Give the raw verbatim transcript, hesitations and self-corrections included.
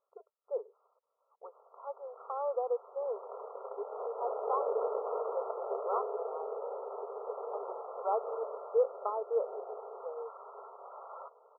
rustic face was tugging hard at a chain, which she had fastened so she would recognize it, and was dragging it bit by bit to the grave.